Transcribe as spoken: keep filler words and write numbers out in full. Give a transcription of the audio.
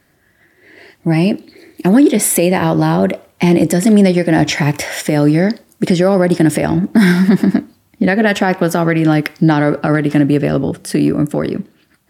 right? I want you to say that out loud. And it doesn't mean that you're going to attract failure, because you're already going to fail. You're not going to attract what's already like not already going to be available to you and for you.